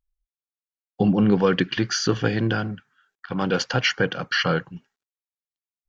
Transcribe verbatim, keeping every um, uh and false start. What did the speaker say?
Um ungewollte Klicks zu verhindern, kann man das Touchpad abschalten.